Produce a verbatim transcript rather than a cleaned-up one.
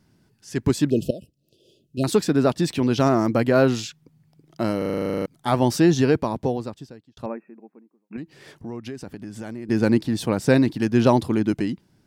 c'est possible de le faire. Bien sûr que c'est des artistes qui ont déjà un bagage euh, avancé, je dirais, par rapport aux artistes avec qui je travaille chez Hydrophonic aujourd'hui. Roger, ça fait des années des années qu'il est sur la scène et qu'il est déjà entre les deux pays.